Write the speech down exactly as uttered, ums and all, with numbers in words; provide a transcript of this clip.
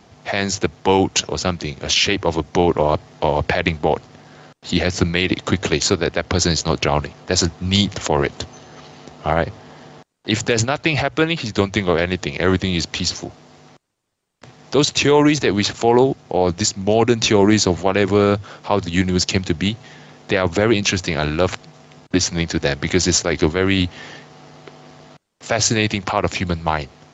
hence the boat or something, a shape of a boat or, or a paddling board. He has to make it quickly so that that person is not drowning. There's a need for it. All right. If there's nothing happening, he don't think of anything. Everything is peaceful. Those theories that we follow, or these modern theories of whatever, how the universe came to be, they are very interesting. I love listening to them because it's like a very fascinating part of human mind.